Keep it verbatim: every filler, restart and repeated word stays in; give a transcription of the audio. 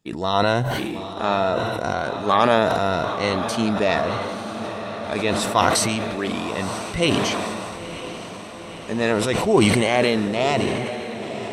Lana, uh, uh, Lana uh, and Team Bad against Foxy, Bree, and Paige. And then it was like, cool, you can add in Natty.